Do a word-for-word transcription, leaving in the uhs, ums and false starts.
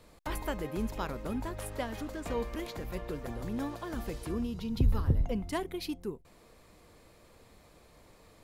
Pasta de dinți Parodontax te ajută să oprești efectul de domino al afecțiunii gingivale. Încearcă și tu!